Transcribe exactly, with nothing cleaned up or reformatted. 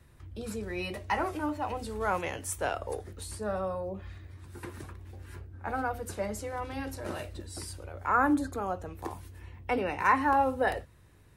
Easy read. I don't know if that one's romance though, so I don't know if it's fantasy romance or like just whatever. I'm just gonna let them fall. Anyway, I have